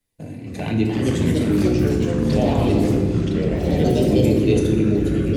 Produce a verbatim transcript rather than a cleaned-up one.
كان عندي محل